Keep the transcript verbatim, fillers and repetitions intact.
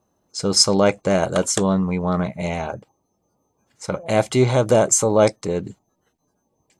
So select that. That's the one we want to add. So after you have that selected,